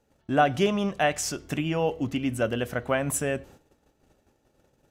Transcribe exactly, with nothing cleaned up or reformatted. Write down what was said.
La Gaming X Trio utilizza delle frequenze